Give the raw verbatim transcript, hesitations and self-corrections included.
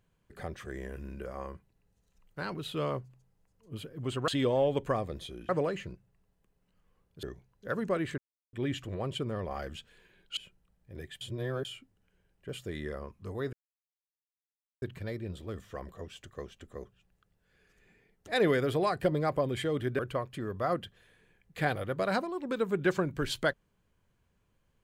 the country, and uh, that was, uh, was it was a see all the provinces. Revelation. It's true. Everybody should at least once in their lives, and experience just the uh, the way that Canadians live from coast to coast to coast. Anyway, there's a lot coming up on the show today. I'll talk to you about Canada, but I have a little bit of a different perspective